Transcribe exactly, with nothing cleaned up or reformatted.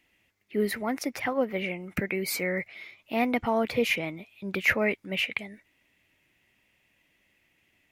He was once a television producer and a politician in Detroit, Michigan.